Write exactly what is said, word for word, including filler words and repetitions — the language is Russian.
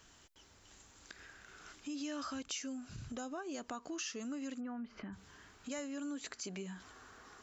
Я хочу. Давай я покушаю, и мы вернемся. Я вернусь к тебе.